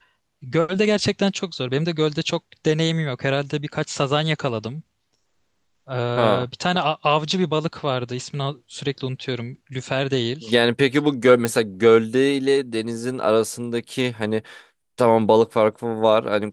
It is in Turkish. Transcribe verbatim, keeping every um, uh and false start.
Gölde gerçekten çok zor. Benim de gölde çok deneyimim yok. Herhalde birkaç sazan yakaladım. Ee, Ha. bir tane a- avcı bir balık vardı. İsmini sürekli unutuyorum. Lüfer değil. Yani peki bu göl mesela gölde ile denizin arasındaki hani tamam balık farkı var. Hani